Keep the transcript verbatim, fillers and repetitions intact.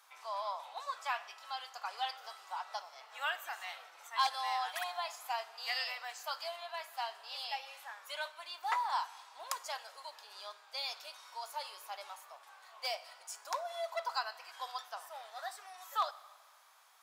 こうももちゃんで決まるとか言われてた時があったのね。言われてたね。あの霊媒師さんにギャル霊媒師そうギャル霊媒師さんにゼロプリはももちゃんの動きによって結構左右されますと。でうちどういうことかなって結構思ってたの。そう私も思ってた。そう